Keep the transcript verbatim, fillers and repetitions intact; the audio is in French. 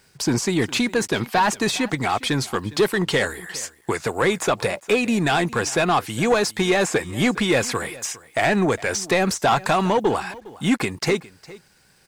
and see your cheapest and fastest shipping options from different carriers, with the rates up to eighty-nine percent off U S P S and U P S rates. And with the Stamps dot com mobile app, you can take